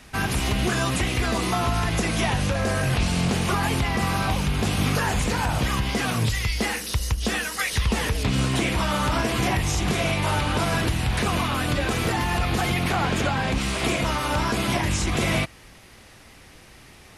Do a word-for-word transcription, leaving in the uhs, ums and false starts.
We'll take them on together right now. Let's go. Next generation. Game on, get your game on. Come on, you better play your cards right. Game on, get your game.